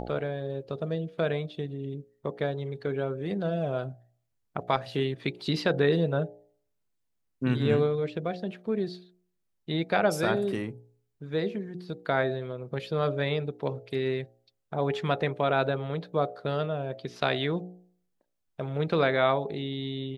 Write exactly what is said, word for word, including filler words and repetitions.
história é totalmente diferente de qualquer anime que eu já vi, né? A, a parte fictícia dele, né? E eu, Uhum, eu gostei bastante por isso. E, cara, ve, saquei. vejo Jujutsu Kaisen, mano. Continua vendo, porque a última temporada é muito bacana, a que saiu. É muito legal. E